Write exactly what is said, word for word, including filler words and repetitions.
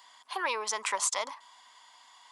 Henry was interested.